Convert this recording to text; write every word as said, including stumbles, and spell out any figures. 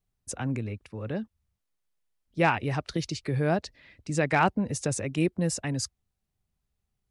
angelegt wurde? Ja, ihr habt richtig gehört, dieser Garten ist das Ergebnis eines